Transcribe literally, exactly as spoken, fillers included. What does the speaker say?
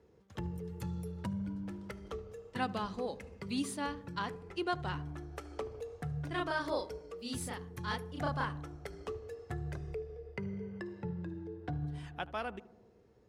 Trabaho, visa at iba pa. Trabaho, visa at iba pa. At para